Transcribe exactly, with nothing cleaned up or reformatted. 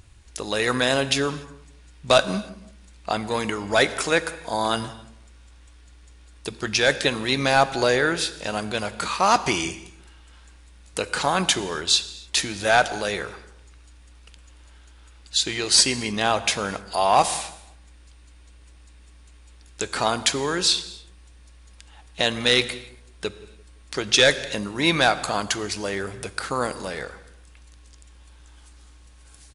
the Layer Manager button. I'm going to right click on the Project and Remap layers, and I'm going to copy the contours to that layer. So you'll see me now turn off the contours and make the Project and Remap contours layer the current layer.